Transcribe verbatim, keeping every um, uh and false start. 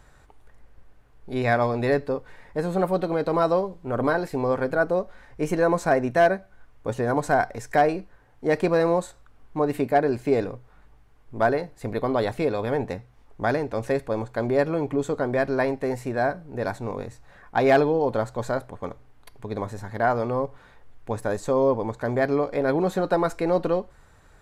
Y ahora lo hago en directo. Esta es una foto que me he tomado normal, sin modo retrato, y si le damos a editar, pues le damos a Sky, y aquí podemos modificar el cielo, ¿vale? Siempre y cuando haya cielo, obviamente, ¿vale? Entonces podemos cambiarlo, incluso cambiar la intensidad de las nubes. Hay algo, otras cosas, pues bueno, un poquito más exagerado, ¿no? Puesta de sol, podemos cambiarlo. En algunos se nota más que en otro,